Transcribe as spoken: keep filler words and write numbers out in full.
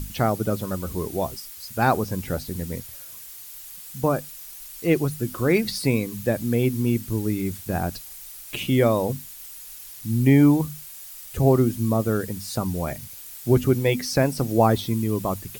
child that doesn't remember who it was. So that was interesting to me. But it was the grave scene that made me believe that Kyo knew Toru's mother in some way, which would make sense of why she knew about the